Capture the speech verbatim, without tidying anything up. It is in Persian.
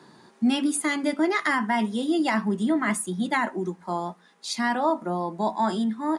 نویسندگان اولیه یهودی و مسیحی در اروپا شراب را با آیین‌ها